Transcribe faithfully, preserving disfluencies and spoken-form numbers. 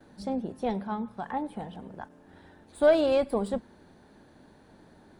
身体健康和安全什么的，所以总是